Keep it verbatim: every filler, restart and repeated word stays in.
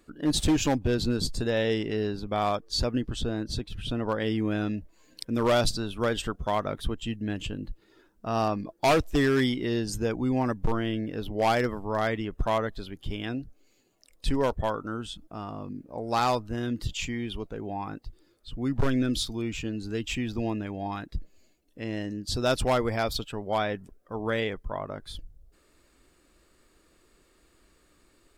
institutional business today is about seventy percent, sixty percent of our A U M, and the rest is registered products, which you'd mentioned. Um, our theory is that we want to bring as wide of a variety of product as we can to our partners, um, allow them to choose what they want. So we bring them solutions, they choose the one they want. And so that's why we have such a wide array of products.